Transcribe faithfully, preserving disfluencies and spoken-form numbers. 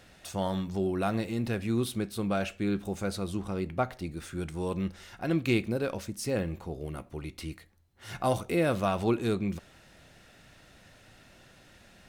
Form, wo lange Interviews mit zum Beispiel Professor Sucharit Bhakdi geführt wurden, einem Gegner der offiziellen Corona-Politik. Auch er war wohl irgendwann